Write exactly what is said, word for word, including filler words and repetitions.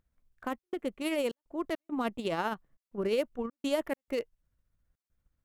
கட்டுக்கு கீழே எல்லாம் கூட்டவே மாட்டியா? ஒரே புழுதியா கிடக்கு.